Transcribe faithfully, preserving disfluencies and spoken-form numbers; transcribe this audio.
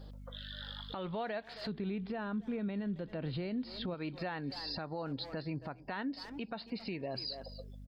El bòrax s'utilitza àmpliament en detergents, suavitzants, sabons, desinfectants i pesticides.